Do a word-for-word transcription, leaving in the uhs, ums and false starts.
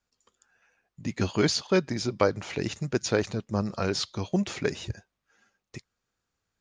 Die größere dieser beiden Flächen bezeichnet man als Grundfläche. Die